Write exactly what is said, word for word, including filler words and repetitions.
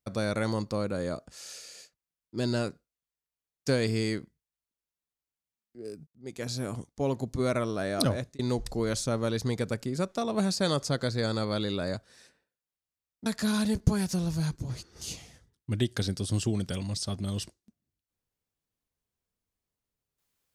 ja remontoida ja mennä töihin, mikä se on, polkupyörällä ja no. ehtii nukkuu jossain välissä, minkä takia saattaa olla vähän senat sakaisin aina välillä ja näkää ne pojat olla vähän poikki. Mä dikkasin tuossa sun suunnitelmassa, että meillä olisi